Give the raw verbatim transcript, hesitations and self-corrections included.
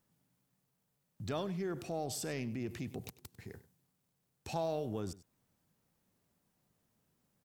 Don't hear Paul saying be a people here. Paul was